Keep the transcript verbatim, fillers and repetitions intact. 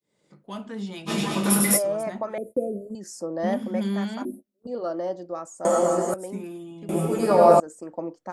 Quanta gente, quantas pessoas, É, né. como é que é isso, né, como é que tá essa Uhum. fila, né, de doação, às vezes também Sim. fico curiosa, assim, como que tá